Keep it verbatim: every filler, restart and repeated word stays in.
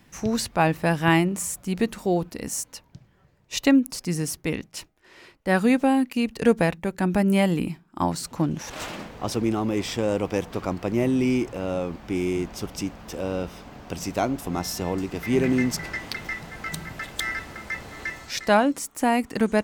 Fußballvereins, die bedroht ist. Stimmt dieses Bild? Darüber gibt Roberto Campagnelli Auskunft. Also mein Name ist äh, Roberto Campagnelli, äh, bin zurzeit äh, Präsident vom S C Holligen vierundneunzig. Stolz zeigt Roberto